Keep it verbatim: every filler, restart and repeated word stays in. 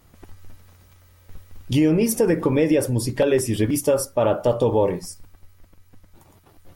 Guionista de comedias musicales y revistas para Tato Bores.